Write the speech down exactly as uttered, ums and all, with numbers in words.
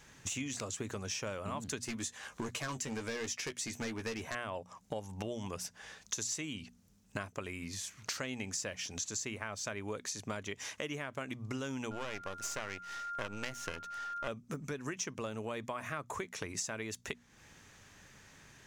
Hughes last week on the show, and mm. afterwards he was recounting the various trips he's made with Eddie Howe of Bournemouth to see Napoli's training sessions, to see how Sarri works his magic. Eddie Howe apparently blown away by the Sarri uh, method, uh, but, but Richard blown away by how quickly Sarri has picked